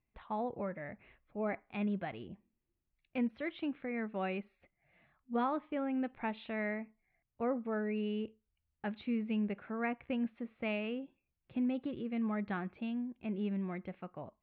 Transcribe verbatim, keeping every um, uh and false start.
tall order for anybody. In searching for your voice, while feeling the pressure or worry of choosing the correct things to say, can make it even more daunting and even more difficult.